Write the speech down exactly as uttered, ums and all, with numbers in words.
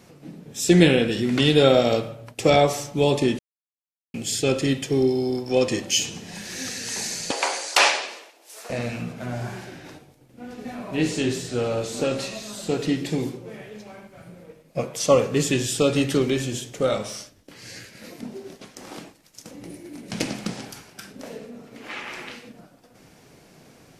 Similarly, you need a twelve voltage, thirty-two voltage, and uh, this is uh, thirty, thirty-two. Oh, sorry, this is thirty-two. This is twelve.